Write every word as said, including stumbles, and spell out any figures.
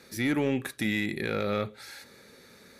Die äh,